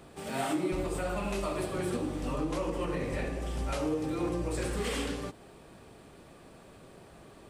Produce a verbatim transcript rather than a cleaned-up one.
আমি খচৰাখন পাব্লিছ কৰিছোঁ নৱেম্বৰৰ ওঠৰ তাৰিখে আৰু প্ৰচেছটো